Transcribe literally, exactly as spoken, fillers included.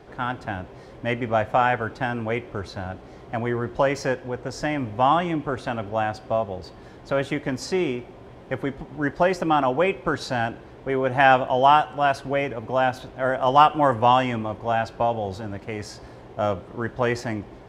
content, maybe by five or ten weight percent, and we replace it with the same volume percent of glass bubbles. So as you can see, if we replace them on a weight percent, we would have a lot less weight of glass, or a lot more volume of glass bubbles in the case of replacing